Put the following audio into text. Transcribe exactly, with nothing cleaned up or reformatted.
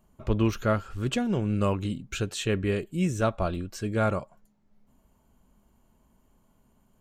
Na poduszkach wyciągnął nogi przed siebie i zapalił cygaro.